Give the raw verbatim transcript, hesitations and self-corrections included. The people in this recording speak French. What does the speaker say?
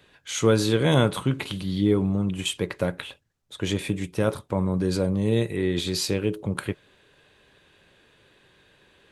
Je choisirais un truc lié au monde du spectacle. Parce que j'ai fait du théâtre pendant des années et j'essaierai de concrétiser